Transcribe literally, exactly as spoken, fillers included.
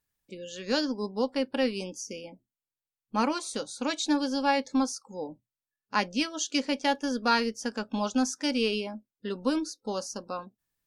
живет в глубокой провинции. Марусю срочно вызывают в Москву, а девушки хотят избавиться как можно скорее, любым способом.